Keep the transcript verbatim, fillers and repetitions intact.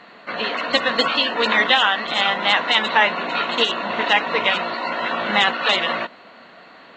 the tip of the teat when you're done, and that sanitizes the teat and protects against mastitis.